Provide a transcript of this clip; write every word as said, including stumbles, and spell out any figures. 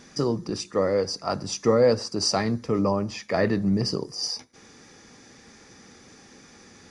Missile destroyers are destroyers designed to launch guided missiles.